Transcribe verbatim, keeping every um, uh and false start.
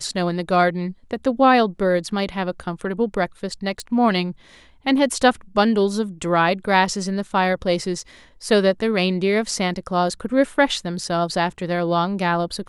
snow in the garden that the wild birds might have a comfortable breakfast next morning, and had stuffed bundles of dried grasses in the fireplaces so that the reindeer of Santa Claus could refresh themselves after their long gallops